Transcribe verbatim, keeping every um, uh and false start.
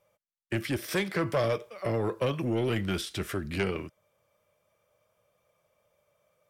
if you think about our unwillingness to forgive,